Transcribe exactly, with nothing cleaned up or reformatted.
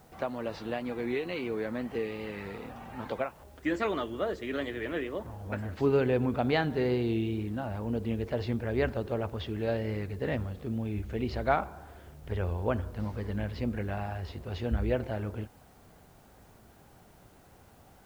Estamos el año que viene y obviamente nos tocará. ¿Tienes alguna duda de seguir el año que viene, Diego? Bueno, el fútbol es muy cambiante y nada, uno tiene que estar siempre abierto a todas las posibilidades que tenemos. Estoy muy feliz acá, pero bueno, tengo que tener siempre la situación abierta a lo que...